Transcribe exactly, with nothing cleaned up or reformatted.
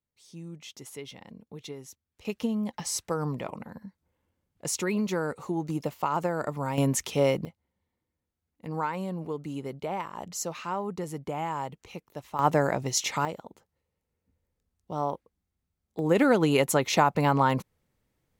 huge decision, which is picking a sperm donor, a stranger who will be the father of Ryan's kid. And Ryan will be the dad. So how does a dad pick the father of his child? Well, literally, it's like shopping online.